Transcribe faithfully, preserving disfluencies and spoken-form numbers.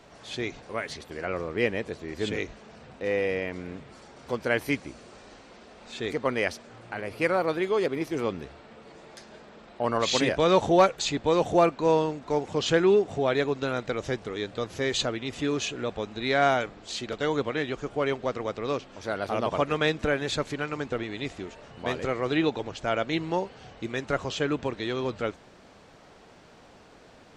Sí. Bueno, si estuvieran los dos bien, ¿eh? Te estoy diciendo. Sí. Eh, contra el City. Sí. ¿Qué pondrías? ¿A la izquierda a Rodrigo y a Vinicius dónde? ¿O no lo ponías? Si puedo jugar, si puedo jugar con, con Joselu, jugaría con un delantero centro. Y entonces a Vinicius lo pondría, si lo tengo que poner, yo es que jugaría un cuatro cuatro dos. O sea, la a lo mejor parte. no me entra en esa final, no me entra mi Vinicius. Vale. Me entra Rodrigo como está ahora mismo y me entra Joselu porque yo voy contra el